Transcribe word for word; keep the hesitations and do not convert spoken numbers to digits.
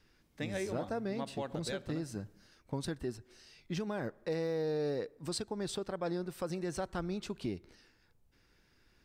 Tem aí Exatamente, uma, uma porta com aberta, certeza, né? Com certeza. E Gilmar, é, você começou trabalhando, fazendo exatamente o quê?